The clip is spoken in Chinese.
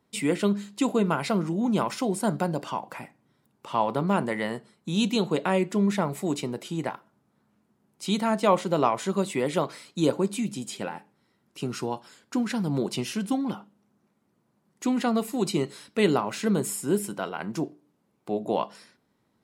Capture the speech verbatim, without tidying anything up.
学生就会马上如鸟兽散般的跑开，跑得慢的人一定会挨中上父亲的踢打。其他教室的老师和学生也会聚集起来，听说中上的母亲失踪了。中上的父亲被老师们死死地拦住，不过